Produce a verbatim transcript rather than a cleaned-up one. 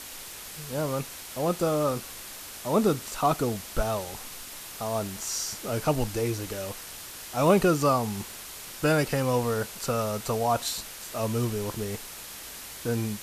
Yeah, man. I went to I went to Taco Bell on a couple days ago. I went because um Bennett came over to to watch a movie with me. Then